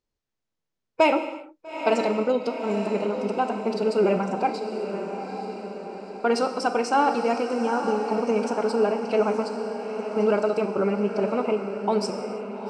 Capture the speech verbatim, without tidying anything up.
Pero para sacar un buen producto no necesitas meterle bastante plata, entonces los celulares van a estar caros. Por eso, o sea, por esa idea que tenía de cómo tenían que sacar los celulares, es que los iPhones pueden durar tanto tiempo, por lo menos mi teléfono es el once.